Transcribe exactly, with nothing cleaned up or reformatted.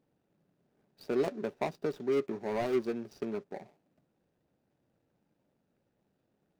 Select the fastest way to Horizon Singapore.